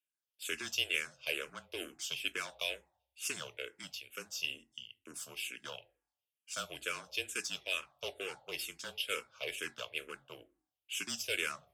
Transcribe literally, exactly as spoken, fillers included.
随着今年海洋温度持续飙高，现有的预警分级已不敷使用。珊瑚礁监测计划透过卫星侦测海水表面温度，实地测量